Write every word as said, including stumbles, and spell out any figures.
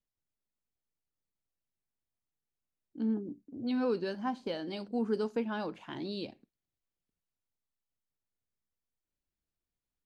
嗯，因为我觉得他写的那个故事都非常有禅意。